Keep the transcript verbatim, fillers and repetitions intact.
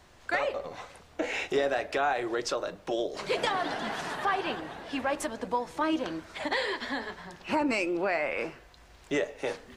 Great. Uh-oh. Yeah, that guy who writes all that bull. Uh, fighting. He writes about the bull fighting. Hemingway. Yeah, him.